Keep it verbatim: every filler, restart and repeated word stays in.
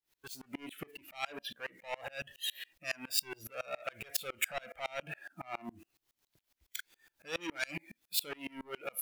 This is the B H fifty-five. It's a great ball head. And this is the a Getzo tripod. Um, anyway, so you would, of